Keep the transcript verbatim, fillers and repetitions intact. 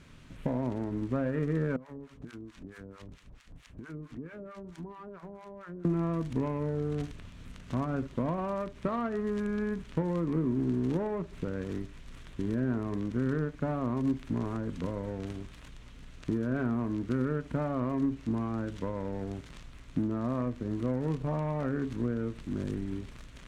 From Vale to give, to give my horn a blow. I thought I'd for Lou say, yonder comes my bow. Yonder comes my bow. Nothing goes hard with me.